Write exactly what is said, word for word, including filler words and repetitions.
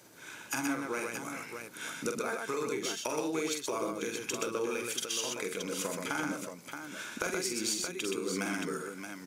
and a red one. The black probe is always plugged into the low-lift socket on the front panel. That is easy to remember.